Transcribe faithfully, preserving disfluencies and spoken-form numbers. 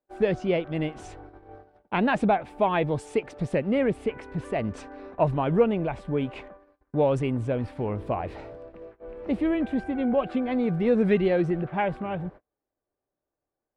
thirty-eight minutes. And that's about five or six percent, nearer six percent of my running last week was in zones four and five. If you're interested in watching any of the other videos in the Paris Marathon,